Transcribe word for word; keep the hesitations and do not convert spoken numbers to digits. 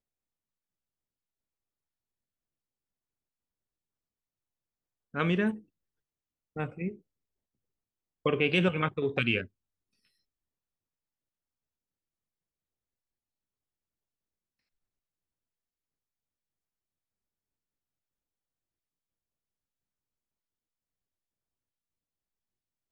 Ah, mira, ah, sí. Porque ¿qué es lo que más te gustaría?